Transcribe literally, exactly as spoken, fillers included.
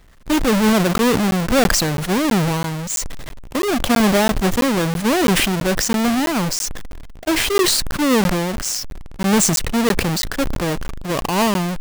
People who have a great many books are very wise. They would counteract that there were very few books in the house. A few school books, and Missus Peterkin's cookbook were all.